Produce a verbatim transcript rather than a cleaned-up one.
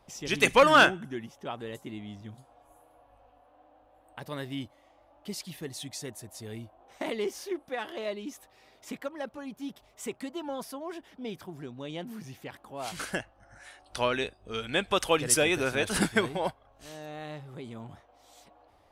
J'étais pas loin de l'histoire de la télévision. À ton avis, qu'est-ce qui fait le succès de cette série? Elle est super réaliste. C'est comme la politique, c'est que des mensonges, mais ils trouvent le moyen de vous y faire croire. Troll, euh, même pas trop sérieux de fait. Mais bon. Euh, voyons.